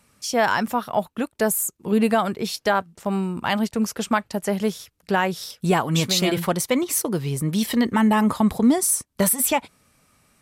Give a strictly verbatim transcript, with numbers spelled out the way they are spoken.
Einfach auch Glück, dass Rüdiger und ich da vom Einrichtungsgeschmack tatsächlich gleich Ja, und jetzt schwingen. Stell dir vor, das wäre nicht so gewesen. Wie findet man da einen Kompromiss? Das ist ja...